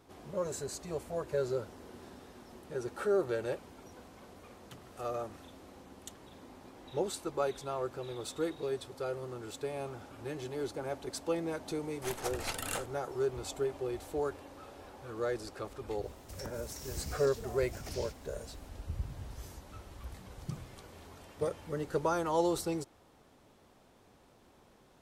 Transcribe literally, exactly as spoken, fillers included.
Notice this steel fork has a has a curve in it. Um, most of the bikes now are coming with straight blades, which I don't understand. An engineer is going to have to explain that to me because I've not ridden a straight blade fork and it rides as comfortable as this curved rake fork does. But when you combine all those things,